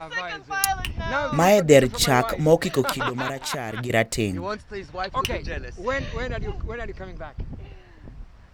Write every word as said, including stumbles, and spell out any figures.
Mae der chak mokiko kido marachar gi rateng'. Okay, when, when are you, when are you coming back?